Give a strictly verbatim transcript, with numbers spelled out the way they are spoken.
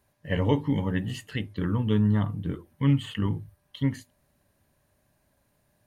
Elle recouvre les districts londoniens de Hounslow, Kingston,